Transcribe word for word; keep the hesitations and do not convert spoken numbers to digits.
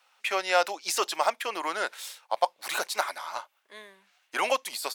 편이야도 있었지만 한편으로는 아, 막 우리 같진 않아. 음. 이런 것도 있었어.